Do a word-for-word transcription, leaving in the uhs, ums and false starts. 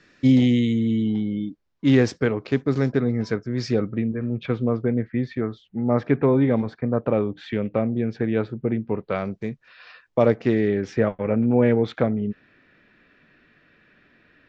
Y, y espero que pues la inteligencia artificial brinde muchos más beneficios. Más que todo, digamos que en la traducción también sería súper importante para que se abran nuevos caminos